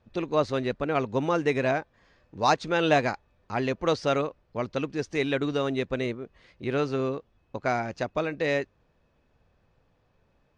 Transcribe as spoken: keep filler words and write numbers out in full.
భక్తుల కోసం అని చెప్పని వాళ్ళ గుమ్మాల దగ్గర వాచ్మ్యాన్ లాగా వాళ్ళు ఎప్పుడు వస్తారో వాళ్ళు తలుపు తెస్తే వెళ్ళి అడుగుదామని చెప్పని ఈరోజు ఒక చెప్పాలంటే